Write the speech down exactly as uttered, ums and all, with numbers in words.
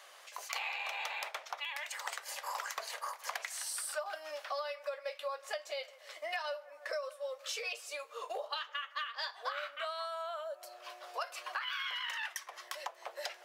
Son, I'm gonna make you unscented. Now girls won't chase you. What? What?